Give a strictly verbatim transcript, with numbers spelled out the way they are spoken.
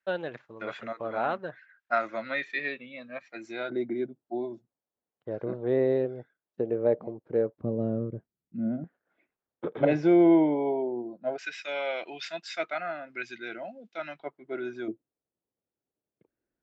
ano, ele falou Até o uma final do ano. temporada? Ah, vamos aí Ferreirinha, né, fazer a alegria do povo. Quero ver se ele vai cumprir a palavra. Né. Mas o mas você só o Santos só tá na no Brasileirão ou tá na Copa do Brasil?